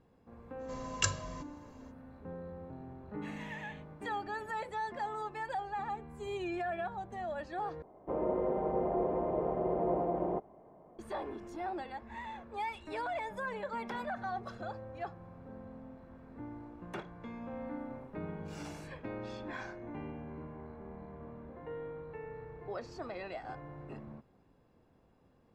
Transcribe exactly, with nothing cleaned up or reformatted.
就跟最像看路边的垃圾一样，然后对我说：“像你这样的人，你还有脸做李慧珍的好朋友？”是啊，我是没脸。